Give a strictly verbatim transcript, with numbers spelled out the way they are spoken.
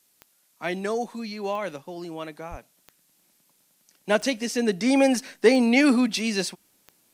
I know who you are, the Holy One of God. Now take this in, the demons, they knew who Jesus was.